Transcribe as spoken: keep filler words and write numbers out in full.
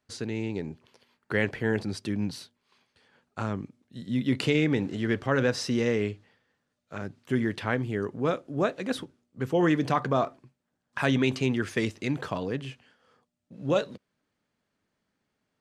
listening and grandparents and students. Um, you, you came and you've been part of F C A uh, through your time here. What, what, I guess before we even talk about how you maintained your faith in college, what